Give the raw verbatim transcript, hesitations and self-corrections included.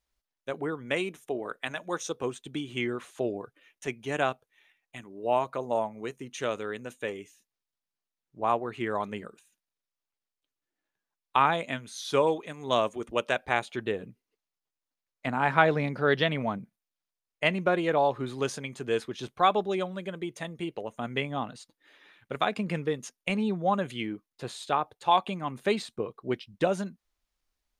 that we're made for and that we're supposed to be here for, to get up and walk along with each other in the faith while we're here on the earth. I am so in love with what that pastor did. And I highly encourage anyone, anybody at all who's listening to this, which is probably only going to be ten people if I'm being honest. But if I can convince any one of you to stop talking on Facebook, which doesn't